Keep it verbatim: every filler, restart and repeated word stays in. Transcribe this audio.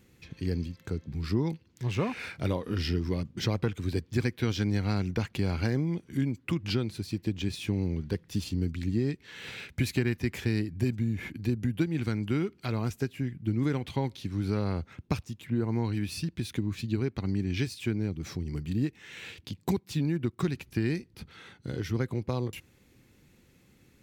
Yann Vidcock, bonjour. Bonjour. Alors, je, vous, je rappelle que vous êtes directeur général d'Arkea R E M, une toute jeune société de gestion d'actifs immobiliers, puisqu'elle a été créée début, début deux mille vingt-deux. Alors, un statut de nouvel entrant qui vous a particulièrement réussi, puisque vous figurez parmi les gestionnaires de fonds immobiliers qui continuent de collecter. Euh, je voudrais qu'on parle